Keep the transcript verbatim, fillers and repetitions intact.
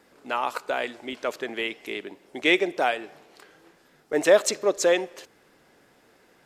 Nachteil mit auf den Weg geben. Im Gegenteil, wenn sechzig Prozent